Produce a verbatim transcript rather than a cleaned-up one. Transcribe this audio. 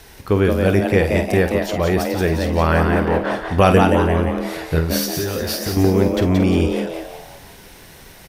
Takové veliké hity, jako třeba Yesterday's Wine nebo Bloody Morning, Still, Still Moving to Me.